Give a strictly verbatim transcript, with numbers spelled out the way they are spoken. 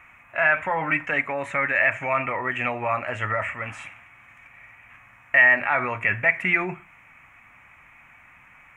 Uh, probably take also the F one, the original one, as a reference. And I will get back to you.